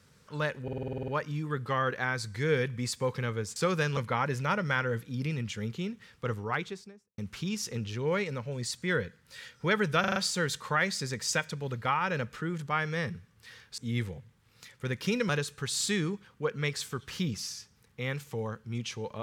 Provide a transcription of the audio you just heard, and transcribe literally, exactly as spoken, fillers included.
let what you regard as good be spoken of as so. Then, love of God is not a matter of eating and drinking, but of righteousness and peace and joy in the Holy Spirit. Whoever thus serves Christ is acceptable to God and approved by men. It's evil. For the kingdom, let us pursue what makes for peace and for mutual